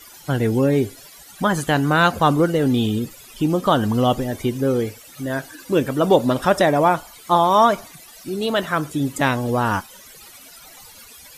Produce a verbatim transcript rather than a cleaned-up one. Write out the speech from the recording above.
มาเลยเว้ยมหัศจรรย์มากความรวดเร็วนี้ที่เมื่อก่อนมึงรอเป็นอาทิตย์เลยนะเหมือนกับระบบมันเข้าใจแล้วว่าอ๋อนี่มันทำจริงจังว่ะ